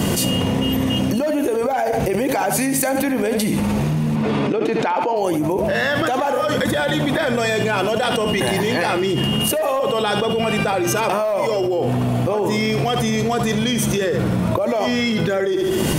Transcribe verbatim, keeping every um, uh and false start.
lójú tèmi báyìí èmi kà sí sẹ́ńtúrì méjì ló ti tà á bọ̀ wọn òyìnbó. ẹ ẹ jẹ́ rí bí tẹ̀ ń lọ yẹn gan another topic nígbà míì. so tó la gbọ́ pé wọ́n ti ta reserve ní ọ̀wọ̀ wọ́n ti wọ́n ti list yẹ kí Ìdànrè